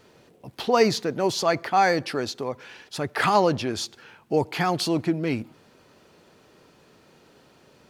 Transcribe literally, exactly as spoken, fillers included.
a place that no psychiatrist or psychologist or counselor can meet.